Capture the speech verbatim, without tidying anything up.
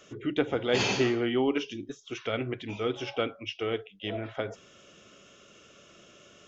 Computer vergleicht periodisch den Ist-Zustand mit dem Soll-Zustand und steuert ggf.